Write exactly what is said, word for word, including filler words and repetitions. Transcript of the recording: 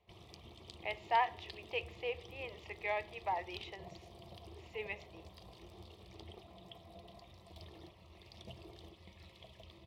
As such, we take safety and security violations seriously.